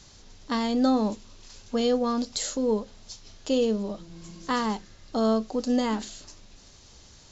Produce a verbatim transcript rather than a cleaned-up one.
I know we want to give I a good life.